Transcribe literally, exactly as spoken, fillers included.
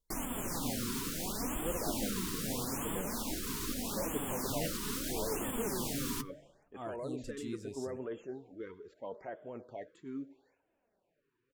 It's our called Understanding the Book of Revelation. We have, it's called Pack One, Pack Two.